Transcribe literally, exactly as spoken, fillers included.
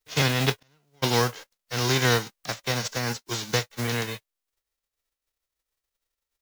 became an independent warlord and leader of Afghanistan's Uzbek community.